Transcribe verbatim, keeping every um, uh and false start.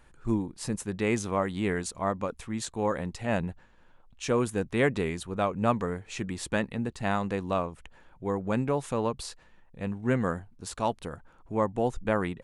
who, since the days of our years are but threescore and ten, chose that their days without number should be spent in the town they loved, were Wendell Phillips and Rimmer the sculptor, who are both buried